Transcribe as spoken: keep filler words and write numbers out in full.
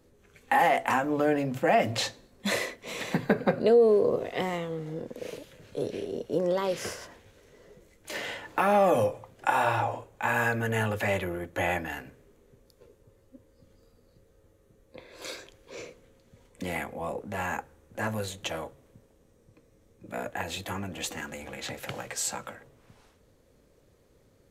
I, I'm learning French. No, um, in life. Oh, oh, I'm an elevator repairman. Yeah, well, that, that was a joke. But as you don't understand English, I feel like a sucker.